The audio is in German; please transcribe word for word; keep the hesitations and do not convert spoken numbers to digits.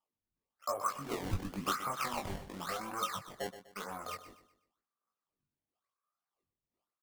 Auch hier wurde die Bestattung durch die Wände abrupt beendet.